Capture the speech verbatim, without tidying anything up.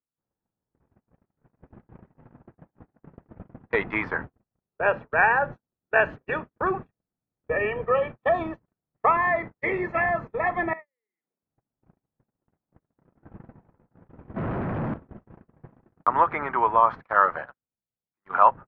Hey, Deezer. Best Raz, best Duke fruit, same great taste. Try Deezer's lemonade. I'm looking into a lost caravan. Can you help?